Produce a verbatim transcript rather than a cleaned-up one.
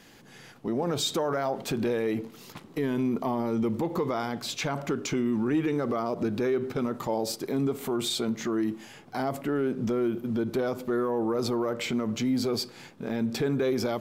We want to start out today in uh, the book of Acts, chapter two, reading about the day of Pentecost in the first century after the, the death, burial, resurrection of Jesus, and ten days after